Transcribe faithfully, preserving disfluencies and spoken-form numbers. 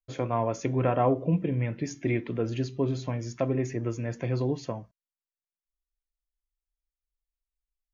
Nacional assegurará o cumprimento estrito das disposições estabelecidas nesta Resolução.